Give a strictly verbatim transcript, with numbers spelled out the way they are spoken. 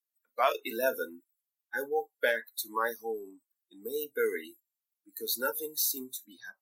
About eleven, I walked back to my home in Maybury because nothing seemed to be happening.